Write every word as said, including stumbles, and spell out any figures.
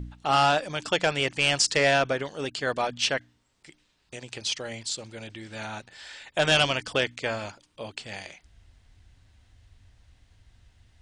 Uh, I'm going to click on the Advanced tab. I don't really care about check any constraints, so I'm going to do that. And then I'm going to click uh, OK.